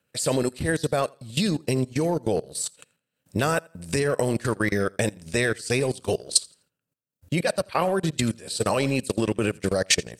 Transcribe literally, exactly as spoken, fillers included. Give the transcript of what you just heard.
someone who cares about you and your goals, not their own career and their sales goals. You got the power to do this, and all you need is a little bit of direction. If